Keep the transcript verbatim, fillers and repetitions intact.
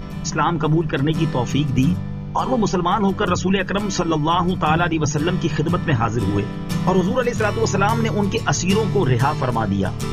इस्लाम कबूल करने की तौफीक दी और वो मुसलमान होकर रसूल अकरम सल्लल्लाहु ताला अलैहि वसल्लम की खिदमत में हाजिर हुए और हुजूर अलैहिस्सलातु वस्सलाम ने उनके असीरों को रिहा फरमा दिया।